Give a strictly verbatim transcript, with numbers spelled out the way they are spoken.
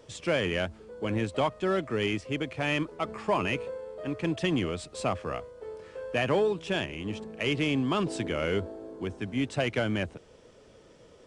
Australia, when his doctor agrees he became a chronic and continuous sufferer. That all changed eighteen months ago with the Buteyko method.